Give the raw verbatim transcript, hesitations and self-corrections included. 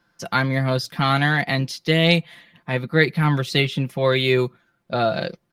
I'm your host, Connor, and today I have a great conversation for you. Uh,